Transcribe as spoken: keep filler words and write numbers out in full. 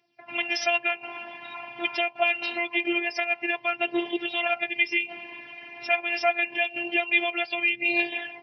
Menyesalkan ucapan Rocky Gerung yang sangat tidak pantas untuk putus sekolah akademisi. Sangat menyesalkan jam jam lima belas sore ini